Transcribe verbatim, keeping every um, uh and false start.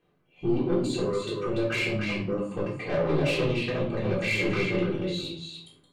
He outsourced the production chamber for the Carrier Shelly Company of Sugar Babies.